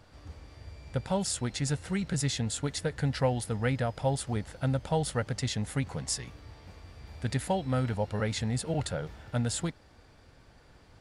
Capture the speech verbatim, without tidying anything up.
The pulse switch is a three-position switch that controls the radar pulse width and the pulse repetition frequency. The default mode of operation is auto, and the switch